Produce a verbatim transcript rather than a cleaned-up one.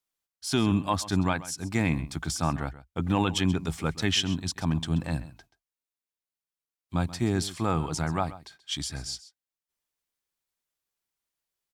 Soon, Austen writes again to Cassandra, acknowledging that the flirtation is coming to an end. "My tears flow as I write," she says.